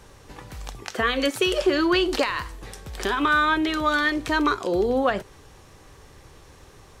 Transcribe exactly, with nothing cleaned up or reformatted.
Time to see who we got. Come on, new one, come on. Oh, I